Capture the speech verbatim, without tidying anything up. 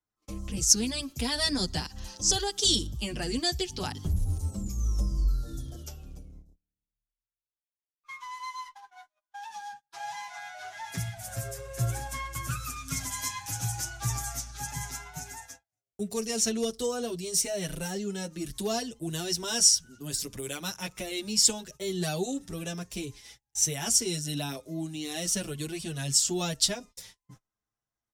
Resuena en cada nota, solo aquí en Radio UNAD Virtual. Un cordial saludo a toda la audiencia de Radio UNAD Virtual. Una vez más, nuestro programa Academy Song en la U, programa que se hace desde la Unidad de Desarrollo Regional Soacha,